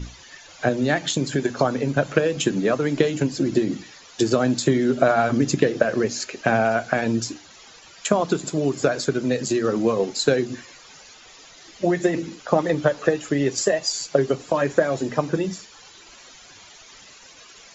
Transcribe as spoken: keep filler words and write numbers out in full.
And the action through the Climate Impact Pledge and the other engagements that we do designed to uh, mitigate that risk uh, and chart us towards that sort of net zero world. So with the Climate Impact Pledge, we assess over five thousand companies